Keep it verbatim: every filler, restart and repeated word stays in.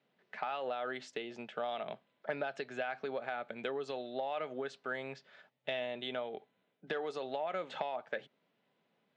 Kyle Lowry stays in Toronto. And that's exactly what happened. There was a lot of whisperings, and, you know, there was a lot of talk that